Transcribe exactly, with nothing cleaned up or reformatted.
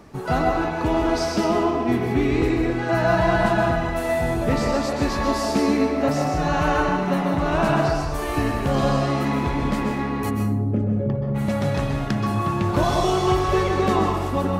Cada corazón, mi vida, estas tres cositas nada más te doy. Como no tengo fortuna,